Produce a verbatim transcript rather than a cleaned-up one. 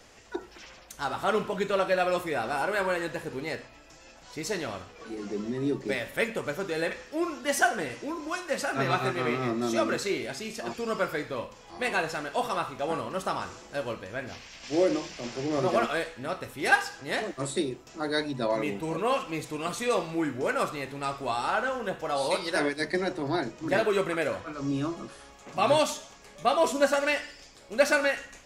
A bajar un poquito lo que es la velocidad. Va, ahora me voy a poner yo en Tejetuñet. Sí, señor. ¿Y el del medio qué? Perfecto, perfecto. Un desarme, un buen desarme ah, va a hacer mi baby. No, no, sí, hombre, sí, así, ah. turno perfecto. Venga, desarme, hoja mágica. Bueno, no está mal el golpe, venga. Bueno, tampoco me No, bueno, eh, ¿no te fías, Niet? Bueno, sí, acá ha quitado algo. Mis turnos, mis turnos han sido muy buenos, Niet. Un Aquar, un Esporagodón. Sí, la verdad es que no estoy mal. Ya le voy yo primero. Los míos. Vamos, vamos, un desarme. Un desarme.